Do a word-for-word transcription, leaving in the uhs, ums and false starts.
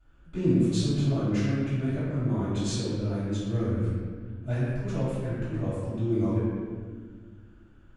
Been for some time trying to make up my mind to sell Diana's Grove. I have put off and put off the doing of it.